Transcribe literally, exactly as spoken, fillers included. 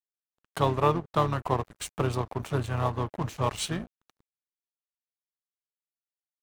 Caldrà adoptar un acord exprés del Consell General del Consorci?